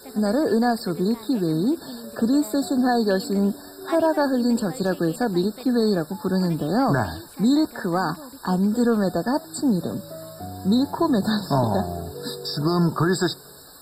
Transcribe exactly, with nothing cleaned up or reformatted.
하나는 은하수 밀키웨이, 그리스 신화의 여신 헤라가 흘린 젖이라고 해서 밀키웨이라고 부르는데요. 네. 밀크와 안드로메다가 합친 이름 밀코메다입니다. 어, 지금 그리스